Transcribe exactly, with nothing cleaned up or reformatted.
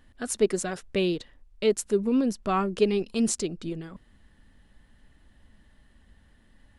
That's because I've paid. It's the woman's bargaining instinct, you know.